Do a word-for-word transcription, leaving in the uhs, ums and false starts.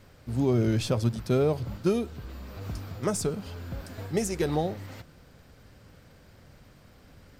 vous, euh, chers auditeurs, de minceur, mais également